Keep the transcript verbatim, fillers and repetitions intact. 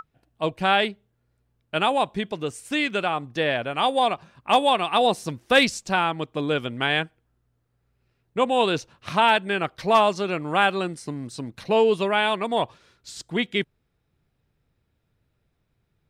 okay? And I want people to see that I'm dead. And I want to, I want to, I want some FaceTime with the living, man. No more of this hiding in a closet and rattling some, some clothes around. No more squeaky